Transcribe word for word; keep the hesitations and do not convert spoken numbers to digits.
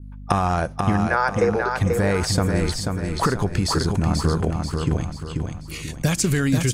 Uh, you're not uh, able to convey some of these, some of these critical pieces critical of nonverbal cueing. That's a very That's